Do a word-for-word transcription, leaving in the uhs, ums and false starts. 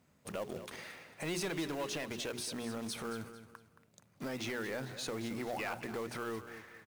double. And he's going to be at the World Championships. I mean, he runs for Nigeria, so he, he won't yeah. have to go through